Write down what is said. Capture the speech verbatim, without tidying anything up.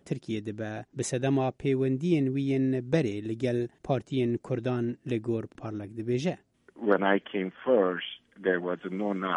ترکیه دبه بسدما پیوندین وین بری لگل پارتین کردان لگور پارلک دبیجه. When I came first, there was no